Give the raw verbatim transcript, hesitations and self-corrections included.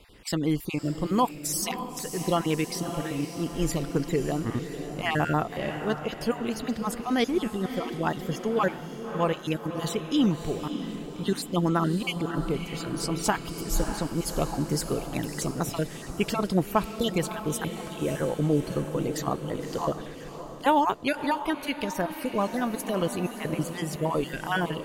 som i filmen på något sätt drar ner byxorna på den incelkulturen. Mm. Uh, jag, jag tror liksom inte man ska vara naiv för att Wilde förstår vad det är hon ger sig in på. Just när hon anger Jordan Peterson som sagt som, som inspiration till skurken. Liksom. Alltså, det är klart att hon fattar att det ska bli sanktioner och, och mothugg och liksom allt möjligt. Och, ja, jag, jag kan tycka så här, frågan vi ställer oss inledningsvis var ju är